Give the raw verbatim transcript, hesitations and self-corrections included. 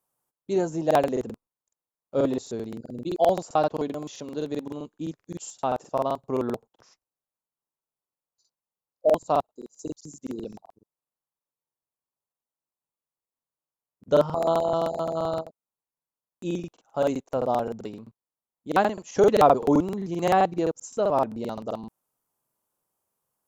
Biraz ilerledim. Öyle söyleyeyim. Hani bir on saat oynamışımdır ve bunun ilk üç saati falan prologdur. on saat değil, sekiz diyelim abi. Daha ilk haritalardayım. Yani şöyle abi, oyunun lineer bir yapısı da var bir yandan.